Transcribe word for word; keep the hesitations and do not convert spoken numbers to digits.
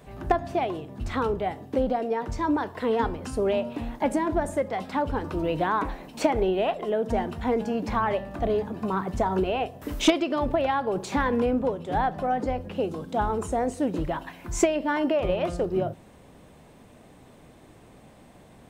တပ်ဖြတ်ရင်ထောင်ဒဏ်သေဒဏ်များချမှတ်ခံရမယ်ဆိုတဲ့အကြမ်းဖက်စစ်တပ်ထောက်ခံသူတွေကဖြတ်နေတဲ့လုံခြံဖန်တီးထားတဲ့သတင်းအမှားအကြောင်းနဲ့ရွှေတိဂုံဖျားကိုချနင်းဖို့အတွက် Project K ကိုဒေါအောင်ဆန်းစုကြည်ကစေခိုင်းခဲ့တယ်ဆိုပြီးတော့